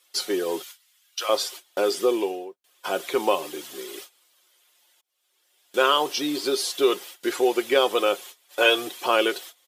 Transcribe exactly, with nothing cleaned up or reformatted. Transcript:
field, just as the Lord had commanded me. Now Jesus stood before the governor, and Pilate